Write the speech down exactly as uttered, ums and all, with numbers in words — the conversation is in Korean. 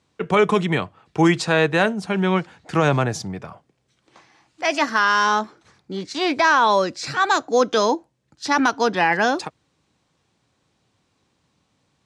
벌컥이며 보이차에 대한 설명을 들어야만 했습니다. 大家好,你知道차마고도 차마고도 알아?